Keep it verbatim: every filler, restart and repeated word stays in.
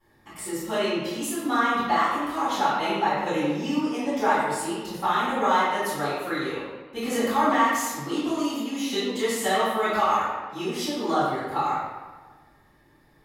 is putting peace of mind back in car shopping by putting you in the driver's seat to find a ride that's right for you. Because at CarMax, we believe you shouldn't just settle for a car. You should love your car.